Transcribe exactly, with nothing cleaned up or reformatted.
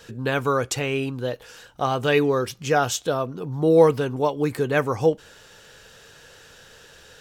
never attain, that uh, they were just um, more than what we could ever hope.